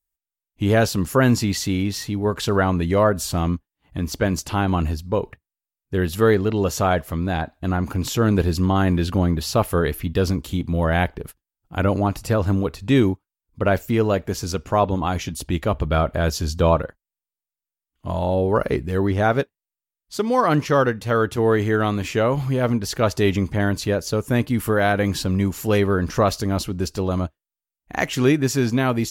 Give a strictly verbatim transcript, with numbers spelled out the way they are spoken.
He has some friends he sees, he works around the yard some, and spends time on his boat. There is very little aside from that, and I'm concerned that his mind is going to suffer if he doesn't keep more active. I don't want to tell him what to do, but I feel like this is a problem I should speak up about as his daughter. All right, there we have it. Some more uncharted territory here on the show. We haven't discussed aging parents yet, so thank you for adding some new flavor and trusting us with this dilemma. Actually, this is now the